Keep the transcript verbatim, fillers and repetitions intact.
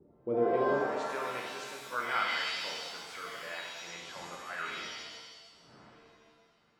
Whether England is still in existence or not, I suppose, said Sir Bedak in a tone of irony.